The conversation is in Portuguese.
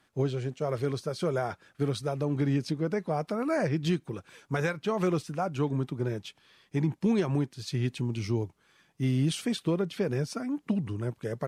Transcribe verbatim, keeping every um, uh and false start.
Hoje a gente olha a velocidade, se olhar a velocidade da Hungria de cinquenta e quatro, ela é ridícula. Mas ela tinha uma velocidade de jogo muito grande. Ele impunha muito esse ritmo de jogo. E isso fez toda a diferença em tudo, né? Porque a